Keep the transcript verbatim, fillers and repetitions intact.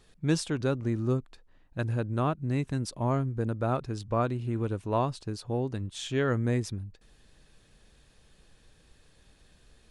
Mister Dudley looked, and had not Nathan's arm been about his body he would have lost his hold in sheer amazement.